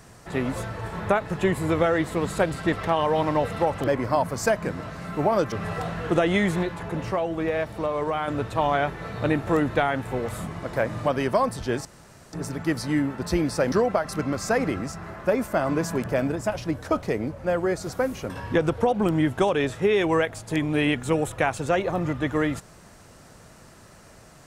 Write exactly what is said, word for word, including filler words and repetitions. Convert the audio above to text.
That produces a very sort of sensitive car on and off throttle. Maybe half a second. But, one of them. but they're using it to control the airflow around the tyre and improve downforce. OK. Well, the advantages is that it gives you the team's same drawbacks with Mercedes. They found this weekend that it's actually cooking their rear suspension. Yeah, the problem you've got is here we're exiting the exhaust gas as eight hundred degrees.